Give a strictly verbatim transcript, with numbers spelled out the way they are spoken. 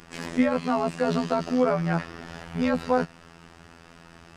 экспертного, скажем так, уровня. Не спор...